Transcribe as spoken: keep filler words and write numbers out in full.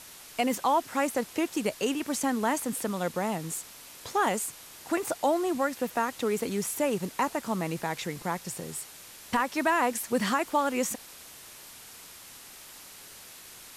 And is all priced at fifty to eighty percent less than similar brands. Plus, Quince only works with factories that use safe and ethical manufacturing practices. Pack your bags with high-quality...